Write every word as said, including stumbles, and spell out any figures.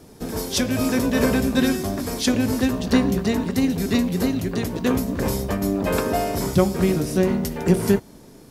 Don't be the same if it